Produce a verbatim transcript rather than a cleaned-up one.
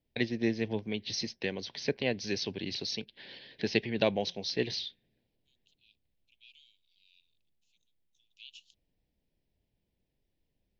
análise e desenvolvimento de sistemas. O que você tem a dizer sobre isso, assim? Você sempre me dá bons conselhos?